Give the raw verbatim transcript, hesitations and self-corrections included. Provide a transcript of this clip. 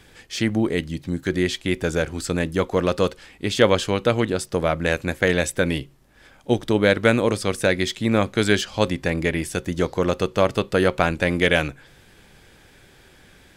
Shibu Együttműködés kétezer-huszonegy gyakorlatot, és javasolta, hogy azt tovább lehetne fejleszteni. Októberben Oroszország és Kína közös haditengerészeti gyakorlatot tartott a Japán-tengeren.